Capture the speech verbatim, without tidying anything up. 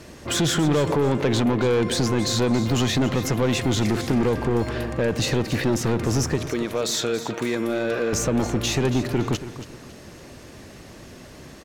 W przyszłym roku także mogę przyznać, że my dużo się napracowaliśmy, żeby w tym roku te środki finansowe pozyskać, ponieważ kupujemy samochód średni, który kosztuje